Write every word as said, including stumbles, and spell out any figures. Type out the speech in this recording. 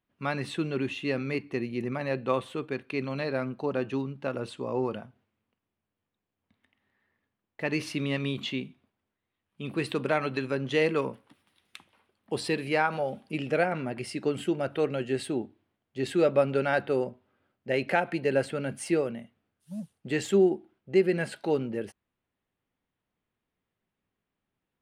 ma nessuno riuscì a mettergli le mani addosso perché non era ancora giunta la sua ora. Carissimi amici, in questo brano del Vangelo osserviamo il dramma che si consuma attorno a Gesù. Gesù è abbandonato dai capi della sua nazione. Gesù deve nascondersi.